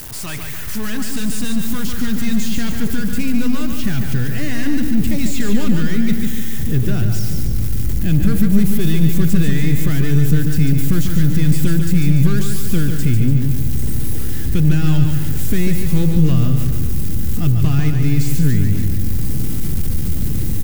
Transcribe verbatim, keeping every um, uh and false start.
It's like, for instance, in First Corinthians chapter thirteen, the love chapter. And, in case you're wondering, it does. And perfectly fitting for today, Friday the thirteenth, First Corinthians thirteen, verse thirteen. But now, faith, hope, love, abide these three.